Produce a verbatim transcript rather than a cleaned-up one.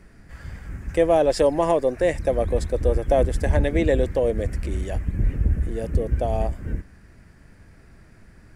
Keväällä se on mahdoton tehtävä, koska tuota, täytyisi tehdä ne viljelytoimetkin. Ja, ja tuota,